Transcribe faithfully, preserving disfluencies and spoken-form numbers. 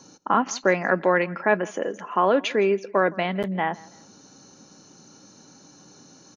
Offspring are born in crevices, hollow trees, or abandoned nests.